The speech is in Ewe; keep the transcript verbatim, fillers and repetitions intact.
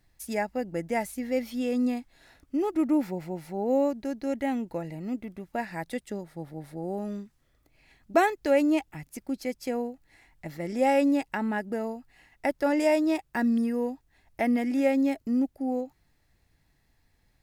sia ƒe gbedeasi vevie nye nuɖuɖu vovovowo dodo ɖe ŋgɔ le nuɖuɖu ƒe hatsotso vovovowo ŋu. Gbãtɔe nye atikutsetsewo, eveliae nye amagbewo, etɔ̃liae nye amiwo, eneliae nye nukuwo.